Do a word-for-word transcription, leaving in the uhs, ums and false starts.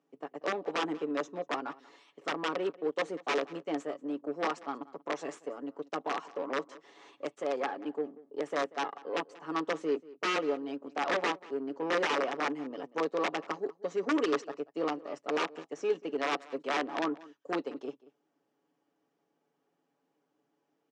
että, että onko vanhempi myös mukana. Että varmaan riippuu tosi paljon, että miten se niin kuin huostaanottoprosessi on niin kuin tapahtunut. Että se, ja, niin kuin, ja se, että lapsethan on tosi paljon, niin kuin, tai ovatkin niin kuin lojaalia vanhemmille. Että voi tulla vaikka hu, tosi hurjistakin tilanteista lapset, ja siltikin ne lapsetkin aina on kuitenkin